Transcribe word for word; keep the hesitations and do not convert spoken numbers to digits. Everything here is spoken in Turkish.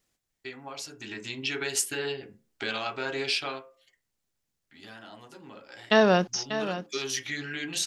Şeyin varsa dilediğince beste, beraber yaşa. Yani anladın mı? E, Evet, Bunların evet. özgürlüğünü